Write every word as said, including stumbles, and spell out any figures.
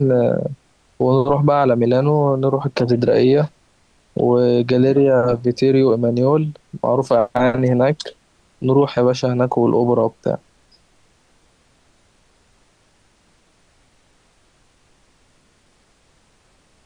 ن- ونروح بقى على ميلانو، نروح الكاتدرائية وجاليريا فيتيريو إيمانيول، معروفة يعني هناك. نروح يا باشا هناك والأوبرا وبتاع.